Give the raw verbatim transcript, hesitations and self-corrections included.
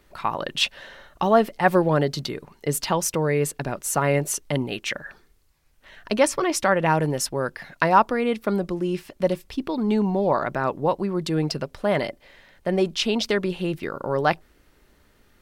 college. All I've ever wanted to do is tell stories about science and nature. I guess when I started out in this work, I operated from the belief that if people knew more about what we were doing to the planet, then they'd change their behavior or elect